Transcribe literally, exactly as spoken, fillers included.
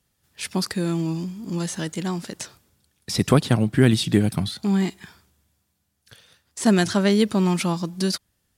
Je pense qu'on on va s'arrêter là, en fait. C'est toi qui as rompu à l'issue des vacances ? Ouais. Ça m'a travaillé pendant genre deux,